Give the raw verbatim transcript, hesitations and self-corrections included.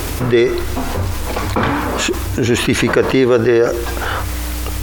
de justificativa de